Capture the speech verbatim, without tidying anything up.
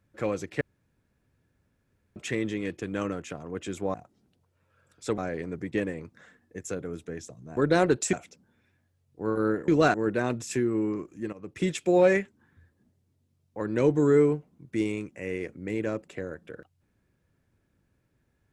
as a character, changing it to Nono-chan, which is why. So why in the beginning it said it was based on that. We're down to two left. We're two left. We're down to, you know, the Peach Boy or Noboru being a made-up character.